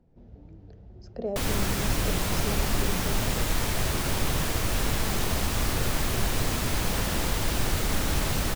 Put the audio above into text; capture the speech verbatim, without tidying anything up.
Скрябин.